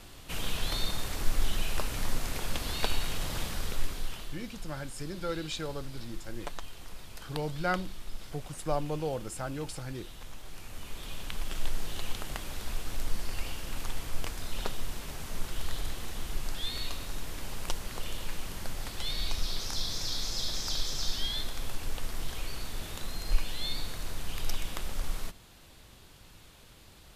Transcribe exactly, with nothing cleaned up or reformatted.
Büyük ihtimal hani senin de öyle bir şey olabilir Yiğit. Hani problem fokuslanmalı orada. Sen yoksa hani